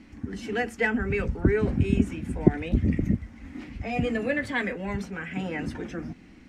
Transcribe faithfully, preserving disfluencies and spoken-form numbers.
She lets down her milk real easy for me. And in the wintertime, it warms my hands, which are